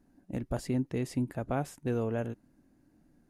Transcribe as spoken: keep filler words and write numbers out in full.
El paciente es incapaz de doblar el